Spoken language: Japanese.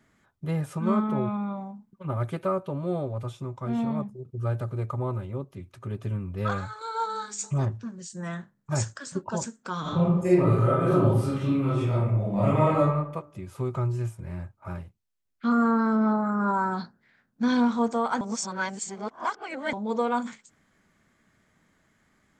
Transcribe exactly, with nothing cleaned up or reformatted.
で、そうの後、ーん。今度開けた後も私の会社はうん。在宅で構わないよって言ってくれてるんで、ああ、そうだはい。ったんですね。あ、はい。そっかそっかそこっか。のテーマで比べるともう通勤の時間も丸々なくなったっていう、そういう感じですね。はい。ああ、なるほど。あ、そうなんですけど、あ、こういう前に戻らない。